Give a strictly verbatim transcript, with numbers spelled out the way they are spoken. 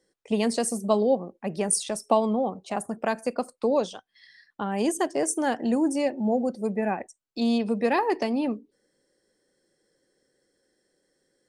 Клиент сейчас избалован, агентств сейчас полно, частных практиков тоже. А, и, соответственно, люди могут выбирать. И выбирают они